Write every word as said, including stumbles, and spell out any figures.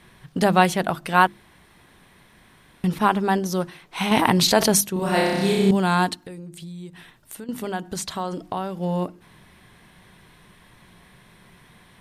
Und da war ich halt auch gerade, mein Vater meinte so, hä, anstatt dass du halt jeden Monat irgendwie fünfhundert bis tausend Euro